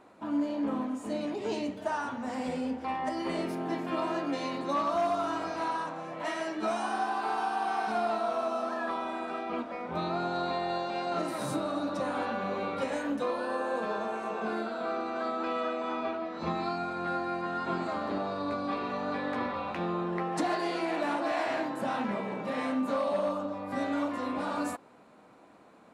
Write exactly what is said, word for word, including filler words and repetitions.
Ni någonsin hitta mig, lyft ifrån min våra en gång. Det funkar nog ändå. Den lilla väntar nog ändå för någonting man